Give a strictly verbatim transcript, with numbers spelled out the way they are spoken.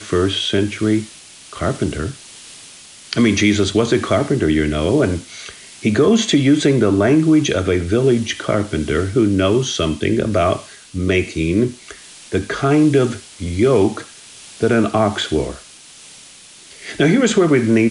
first century carpenter. I mean, Jesus was a carpenter, you know, and he goes to using the language of a village carpenter who knows something about making the kind of yoke that an ox wore. Now, here's where we need